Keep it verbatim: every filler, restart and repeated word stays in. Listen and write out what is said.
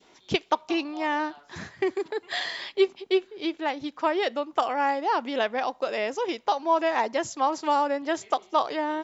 keep talking ya. if if if like he quiet don't talk right then I'll be like very awkward eh, so he talk more then I just smile smile then just talk talk ya.